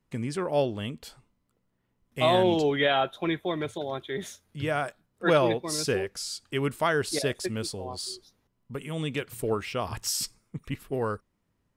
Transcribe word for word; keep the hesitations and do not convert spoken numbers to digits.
and these are all linked. And oh yeah, twenty-four missile launchers. Yeah, or well, six. It would fire yeah, six, six missiles, but you only get four shots before